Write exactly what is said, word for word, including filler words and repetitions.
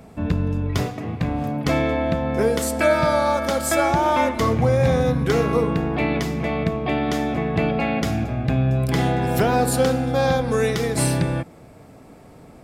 It's dark outside my window. A thousand memories